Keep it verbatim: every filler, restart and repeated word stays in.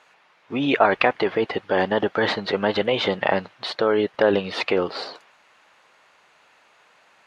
We are captivated by another person's imagination and storytelling skills.